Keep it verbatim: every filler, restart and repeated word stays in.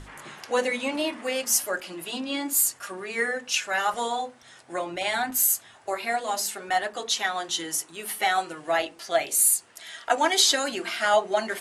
Whether you need wigs for convenience, career, travel, romance, or hair loss from medical challenges, you've found the right place. I want to show you how wonderful